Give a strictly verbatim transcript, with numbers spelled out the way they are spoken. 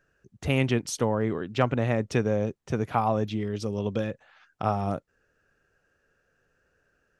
tangent story. We're jumping ahead to the to the college years a little bit. Uh,